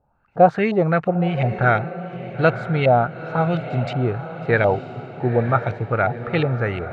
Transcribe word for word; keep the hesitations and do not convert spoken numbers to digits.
गासै जेंनाफोरनि हेंथा, लक्ष्मीआ साहस दिन्थियो जेराव गुबुन माखासेफोरा फेलें जायो।